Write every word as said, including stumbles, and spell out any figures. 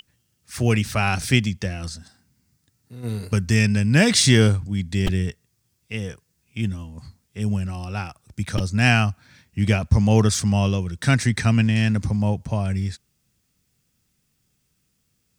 forty-five, fifty thousand. Mm. But then the next year we did it, it, you know, it went all out because now you got promoters from all over the country coming in to promote parties.